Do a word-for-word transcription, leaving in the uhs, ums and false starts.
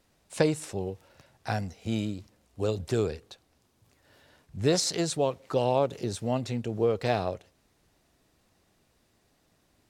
faithful, and he will do it. This is what God is wanting to work out